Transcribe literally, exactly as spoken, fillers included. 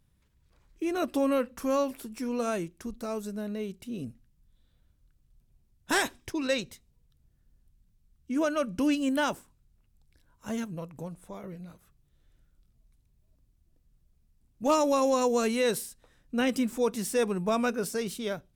Ina toner twelfth of July two thousand eighteen. Ha! Too late. You are not doing enough. I have not gone far enough. Wow, wow, wow, wow, yes. nineteen forty-seven, Bamaga Seychia.